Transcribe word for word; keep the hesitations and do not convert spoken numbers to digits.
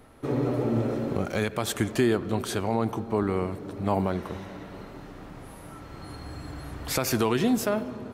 Ouais, elle n'est pas sculptée, donc c'est vraiment une coupole euh, normale, quoi. Ça, c'est d'origine, ça?